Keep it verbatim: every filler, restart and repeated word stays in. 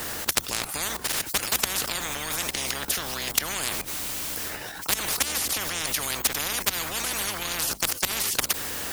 get that, but others are more than eager to rejoin. I am pleased to be joined today by a woman who was the face